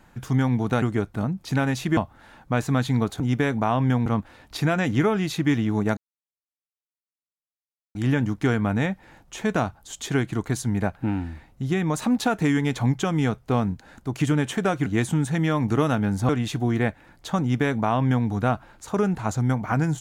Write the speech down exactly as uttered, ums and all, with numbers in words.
두 명보다 기록이었던 지난해 십이월 말씀하신 것처럼 이백사십 명, 그럼 지난해 일월 이십일 이후 약 일 년 육 개월 만에 최다 수치를 기록했습니다. 음. 이게 뭐 삼 차 대유행의 정점이었던 또 기존의 최다 기록 육십삼 명 늘어나면서 일월 이십오일에 천이백사십 명보다 삼십오 명 많은